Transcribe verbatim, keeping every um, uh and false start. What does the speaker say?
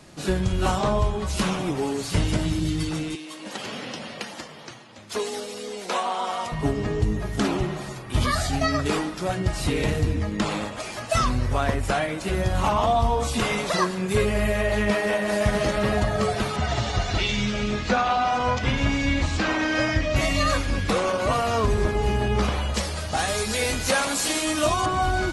真老起我心，中华功夫一心流传千年，情怀在天，豪气冲天。一朝一世定格物，百年将兴隆。